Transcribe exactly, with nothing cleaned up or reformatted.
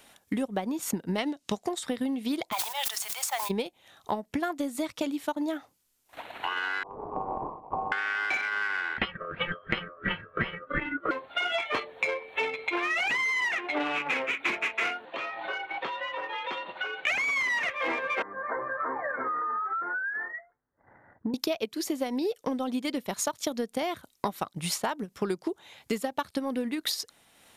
L'urbanisme même pour construire une ville à l'image de ces dessins animés en plein désert californien. Mickey et tous ses amis ont dans l'idée de faire sortir de terre, enfin du sable pour le coup, des appartements de luxe